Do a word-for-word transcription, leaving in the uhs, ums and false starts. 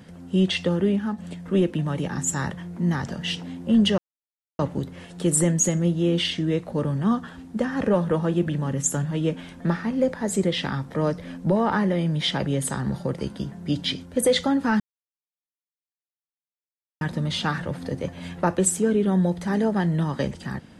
هیچ دارویی هم روی بیماری اثر نداشت. اینجا بود که زمزمه شیوع کرونا در راهروهای بیمارستان‌های محل پذیرش افراد با علائمی شبیه سرماخوردگی پیچید. پزشکان فهمیدند مردم شهر افتاده و بسیاری را مبتلا و ناقل کرد.